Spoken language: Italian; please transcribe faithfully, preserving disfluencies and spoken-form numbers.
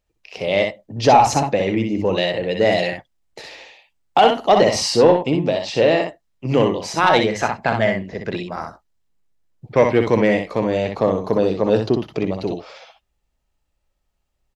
che già sapevi di volere vedere. Al- adesso invece non lo sai esattamente prima, proprio come, come, come, come, come hai detto tu prima tu.